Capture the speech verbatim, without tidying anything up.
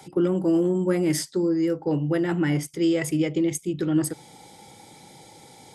currículum con un buen estudio, con buenas maestrías y ya tienes título, no sé